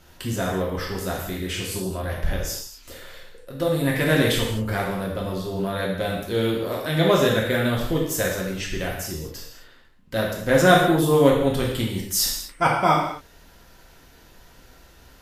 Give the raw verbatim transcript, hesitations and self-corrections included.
kizárólagos hozzáférés a Zóna Raphez. Dani, neked elég sok munkád van ebben a Zóna Rapben. Engem az érdekelne, hogy hogy szerzel inspirációt. Tehát bezárkózol, vagy pont, hogy kinyitsz?